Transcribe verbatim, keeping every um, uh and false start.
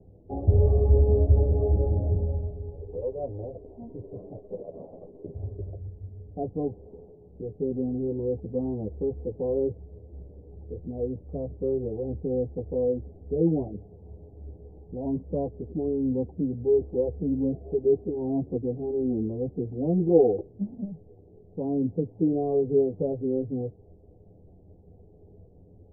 Well done, mate. Hi folks, Jeff Abraham here, Melissa Brown, my first safari with my East Crossbird at Ranchero Safari, day one. Long stalk this morning, look through the bush, walk through the bush, traditional African hunting, and Melissa's one goal, flying sixteen hours here across the ocean with